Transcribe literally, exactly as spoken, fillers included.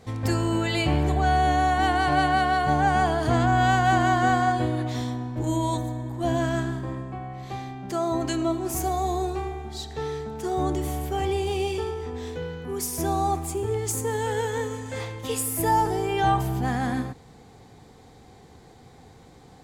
tous les droits. Pourquoi tant de mensonges, tant de folie? Où sont-ils ceux qui sauraient enfin